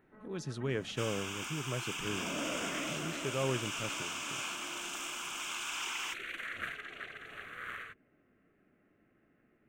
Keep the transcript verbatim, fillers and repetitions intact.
It was his way of showing that he was my superior. He should always impress me with this.